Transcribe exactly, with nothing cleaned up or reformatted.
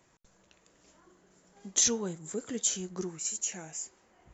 джой выключи игру сейчас